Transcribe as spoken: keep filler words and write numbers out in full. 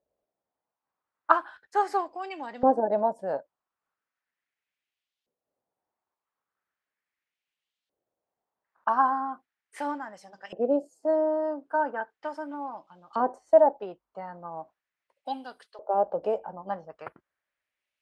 あ、そうそう、ここにもありますあります。ああ、そうなんですよ。なんかイギリスがやっとその、あの、アーツセラピーってあの、音楽とかあとげあの、何でしたっけ？